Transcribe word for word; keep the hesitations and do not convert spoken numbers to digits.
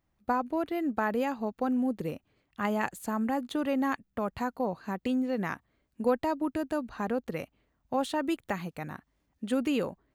ᱵᱟᱵᱚᱨ ᱨᱮᱱ ᱵᱟᱨᱭᱟ ᱦᱚᱯᱚᱱ ᱢᱩᱫᱽᱨᱮ ᱟᱭᱟᱜ ᱥᱟᱢᱨᱟᱡᱽᱡᱚ ᱨᱮᱱᱟᱜ ᱴᱚᱴᱷᱟᱠᱚ ᱦᱟᱹᱴᱤᱧ ᱨᱮᱱᱟᱜ ᱜᱚᱴᱟᱵᱩᱴᱟᱹ ᱫᱚ ᱵᱷᱟᱨᱚᱛ ᱨᱮ ᱚᱼᱥᱟᱹᱵᱤᱠ ᱛᱟᱦᱮᱸᱠᱟᱱᱟ, ᱡᱩᱫᱤᱭᱳ